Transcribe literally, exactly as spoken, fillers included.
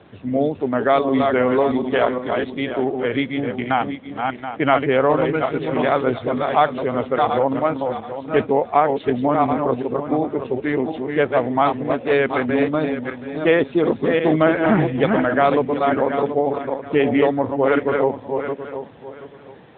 μου, του μεγάλου ιδεολόγου και αρχαιστή του Ερίκου Ντινάν. Την αφιερώνουμε στις χιλιάδες των άξιων αστεριών μας και το άξιο μόνιμο προσωπικού, τους οποίους και θαυμάζουμε και επενούμε και χειροκροτούμε για το μεγάλο, τον αγρότροπο και ιδιόμορφο έργο του.